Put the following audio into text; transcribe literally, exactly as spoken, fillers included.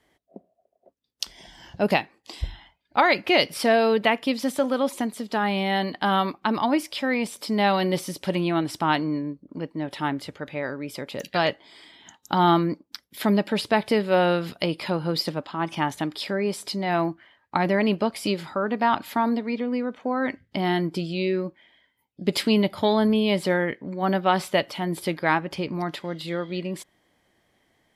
Okay. All right, good. So that gives us a little sense of Diane. Um, I'm always curious to know, and this is putting you on the spot and with no time to prepare or research it, but um, from the perspective of a co-host of a podcast, I'm curious to know, are there any books you've heard about from the Readerly Report? And do you, between Nicole and me, is there one of us that tends to gravitate more towards your readings?